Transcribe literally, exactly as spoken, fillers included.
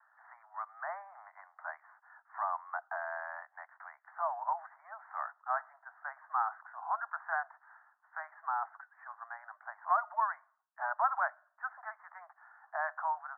see remain in place from uh, next week. So, over to you, sir. I think the face masks, one hundred percent face masks should remain in place. I worry, uh, by the way, just in case you think uh, COVID is